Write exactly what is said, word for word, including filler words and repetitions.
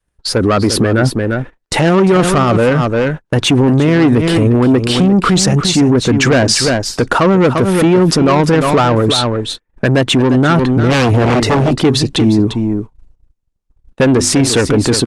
said Labismena. Tell your father that you will marry the king when the king presents you with a dress, the color of the fields and all their flowers, and that you will not marry him until he gives it to you. Then the sea serpent disappeared.